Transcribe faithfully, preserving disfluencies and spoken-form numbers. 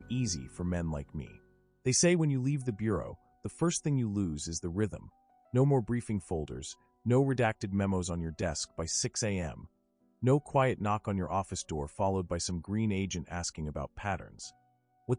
easy for men like me. They say when you leave the bureau, the first thing you lose is the rhythm. No more briefing folders, no redacted memos on your desk by six A M No quiet knock on your office door followed by some green agent asking about patterns. What